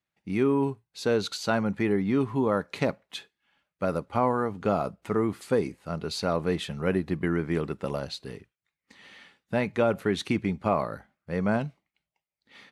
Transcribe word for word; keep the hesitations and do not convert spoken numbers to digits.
You, says Simon Peter, you who are kept by the power of God through faith unto salvation, ready to be revealed at the last day. Thank God for his keeping power. Amen?